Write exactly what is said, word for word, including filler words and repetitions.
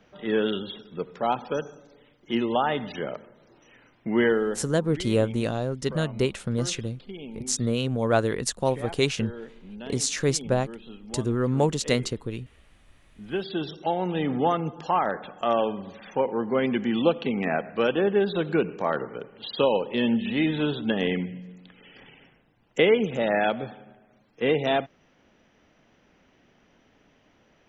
is the prophet Elijah. We're Celebrity of the Isle did not date from yesterday. Its name, or rather its qualification, is traced back to the remotest antiquity. This is only one part of what we're going to be looking at, but it is a good part of it. So, in Jesus' name, Ahab, Ahab